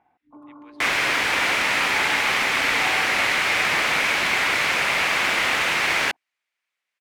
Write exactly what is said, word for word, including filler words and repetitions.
Y pues...